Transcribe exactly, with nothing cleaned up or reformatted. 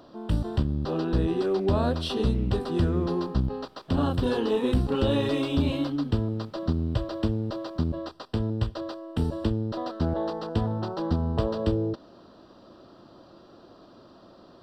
Only you're watching the view of the living plane.